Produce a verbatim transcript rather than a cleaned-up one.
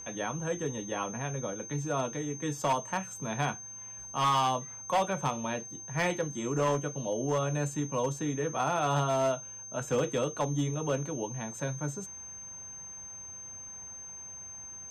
giảm thuế cho nhà giàu này ha, nó gọi là cái cái cái so tax này ha. À, có cái phần mà hai trăm triệu đô cho con mụ uh, Nancy Pelosi để bả uh, uh, sửa chữa công viên ở bên cái quận hạt San Francisco.